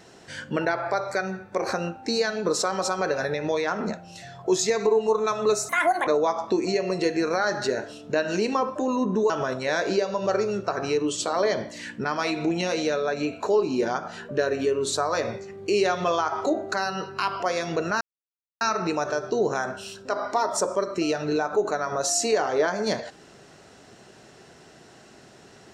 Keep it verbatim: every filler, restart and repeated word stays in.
mendapatkan perhentian bersama-sama dengan nenek moyangnya. Usia berumur enam belas tahun pada waktu ia menjadi raja, dan lima puluh dua namanya ia memerintah di Yerusalem. Nama ibunya ialah Yekolia dari Yerusalem. Ia melakukan apa yang benar di mata Tuhan, tepat seperti yang dilakukan Amasya ayahnya.